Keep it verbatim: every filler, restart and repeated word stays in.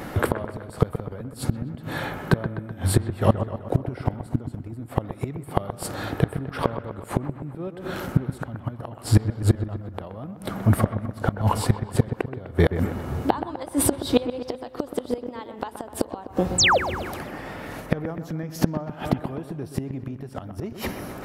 quasi als Referenz nimmt, dann sehe ich auch gute Chancen, dass in diesem Falle ebenfalls der Flugschreiber gefunden wird. Nur es kann halt auch sehr, sehr lange dauern und vor allem es kann auch sehr, sehr teuer werden. Warum ist es so schwierig, das akustische Signal im Wasser zu orten? Ja, wir haben zunächst einmal die Größe des Seegebietes an sich.